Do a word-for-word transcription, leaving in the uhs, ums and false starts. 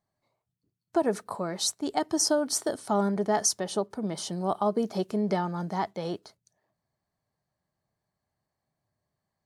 But of course, the episodes that fall under that special permission will all be taken down on that date.